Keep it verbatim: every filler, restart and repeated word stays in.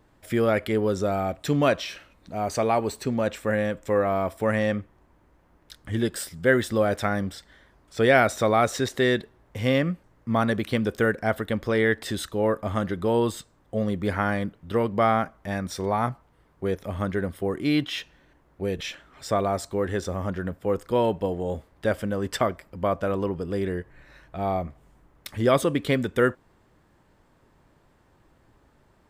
I feel like it was uh, too much. Uh, Salah was too much for him. For uh, for him, he looks very slow at times. So yeah, Salah assisted him. Mane became the third African player to score one hundred goals, only behind Drogba and Salah with one hundred four each, which Salah scored his one hundred fourth goal, but we'll definitely talk about that a little bit later. Um, he also became the third